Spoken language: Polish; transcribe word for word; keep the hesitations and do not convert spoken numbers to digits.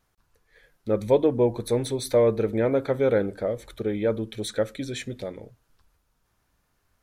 "Nad wodą bełkocącą stała drewniana kawiarenka, w której jadł truskawki ze śmietaną."